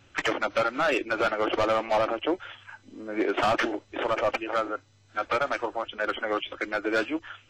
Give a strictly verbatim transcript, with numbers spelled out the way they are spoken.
ይጮህ ነበርና እነዛ ነገሮች ባለማሟላታቸው ሰዓቱ የሶላ ሰዓት ሊራዘም ነበረ ማይክሮፎኖች እና ሌሎች ነገሮች እስከሚያዘጋጁ